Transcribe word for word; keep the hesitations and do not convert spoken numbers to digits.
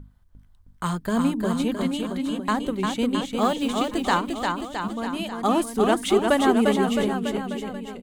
આગામી બજેટની આત વિશેની અનિશ્ચિતતા મને અસુરક્ષિત બનાવી રહી છે.